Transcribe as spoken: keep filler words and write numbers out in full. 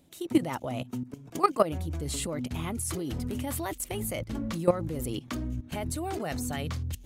keep you that way. We're going to keep this short and sweet because, let's face it, you're busy. Head to our website,